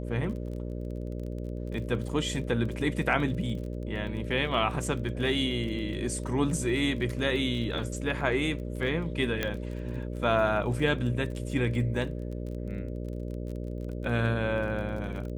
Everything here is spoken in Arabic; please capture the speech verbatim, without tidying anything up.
فاهم؟ انت بتخش انت اللي بتلاقيه بتتعامل بيه يعني، فاهم؟ على حسب بتلاقي سكرولز ايه، بتلاقي اسلحه ايه، فاهم كده يعني. ف وفيها بلدات كتيره جدا. آه...